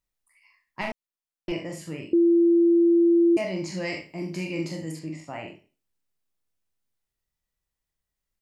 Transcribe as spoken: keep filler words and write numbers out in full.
I'm it this week. Get into it and dig into this week's fight.